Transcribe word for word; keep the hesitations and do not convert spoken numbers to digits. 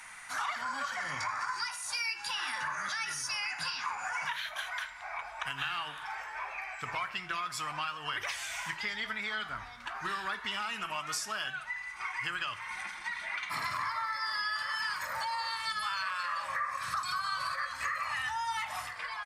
I sure can. I sure can. And now, the barking dogs are a mile away. You can't even hear them. We were right behind them on the sled. Here we go.